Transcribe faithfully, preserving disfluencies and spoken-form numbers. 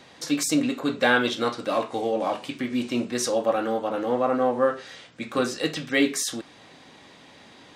Fixing liquid damage, not with alcohol. I'll keep repeating this over and over and over and over because it breaks with